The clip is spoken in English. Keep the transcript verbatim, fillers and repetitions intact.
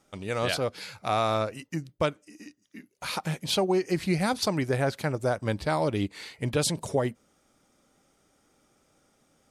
you know, yeah. so, uh, but so if you have somebody that has kind of that mentality and doesn't quite